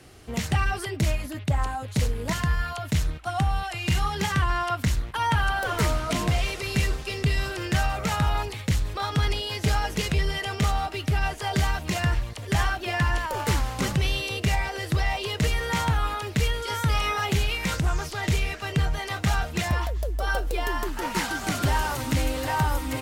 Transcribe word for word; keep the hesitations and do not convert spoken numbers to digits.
A thousand days without your love, oh, your love, oh. Baby, you can do no wrong. My money is yours, give you a little more because I love ya, love ya. With me, girl, is where you belong. Just stay right here, I promise, my dear, but nothing above ya, above ya. Love me, love me.